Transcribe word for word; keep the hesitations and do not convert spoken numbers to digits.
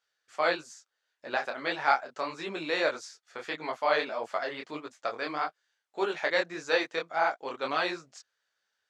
فايلز اللي هتعملها، تنظيم اللايرز في فيجما فايل او في اي تول بتستخدمها، كل الحاجات دي ازاي تبقى organized